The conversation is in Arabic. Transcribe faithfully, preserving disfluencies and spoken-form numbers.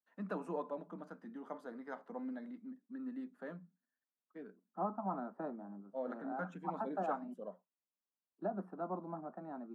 أنت وذوقك بقى ممكن مثلًا تدّي له خمسة جنيه كده احترام منك ليك م منّي ليك فاهم، كده. آه طبعًا أنا فاهم يعني، بس آه، لكن ما كانش في وحتى مصاريف شحن يعني بصراحة. لأ، بس ده برضه مهما كان يعني بي